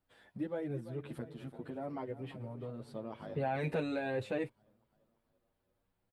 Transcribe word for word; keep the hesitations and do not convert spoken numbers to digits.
دي بقى ينزلوك يفتشوك وكده. انا ما عجبنيش الموضوع ده الصراحه يعني. يعني انت اللي شايف